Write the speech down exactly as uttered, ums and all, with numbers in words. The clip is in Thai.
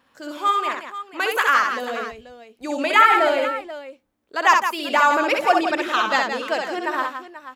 คือห้องเนี่ยไม่สะอาดเลยอยู่ไม่ได้เลยระดับสี่ดาวมันไม่ควรมีปัญหาแบบนี้เกิดขึ้นนะคะ